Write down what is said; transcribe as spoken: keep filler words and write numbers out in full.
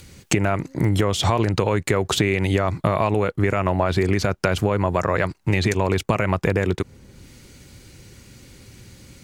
jos hallinto-oikeuksiin ja alueviranomaisiin lisättäisiin voimavaroja, niin silloin olisi paremmat edellytykset